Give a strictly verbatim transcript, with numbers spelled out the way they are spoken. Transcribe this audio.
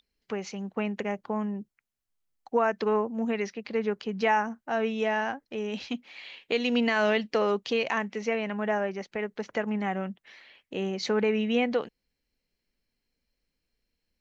pues se encuentra con cuatro mujeres que creyó que ya había eh, eliminado del todo, que antes se había enamorado de ellas, pero pues terminaron eh, sobreviviendo.